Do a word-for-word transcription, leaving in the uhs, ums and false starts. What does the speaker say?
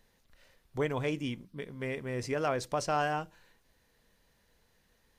Bueno, Heidi, me, me, me decías la vez pasada